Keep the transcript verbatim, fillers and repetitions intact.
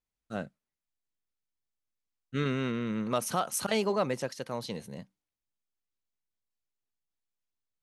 はい。うんうんうんうん。まあ、さ、最後がめちゃくちゃ楽しいんですね。